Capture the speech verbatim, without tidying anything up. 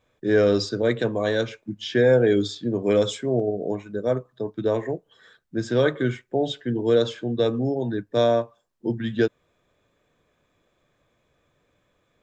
Et euh, c'est vrai qu'un mariage coûte cher et aussi une relation en, en général coûte un peu d'argent. Mais c'est vrai que je pense qu'une relation d'amour n'est pas obligatoire.